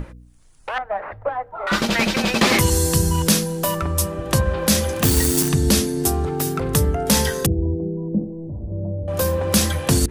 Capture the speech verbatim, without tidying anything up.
All that scratching is making me itch.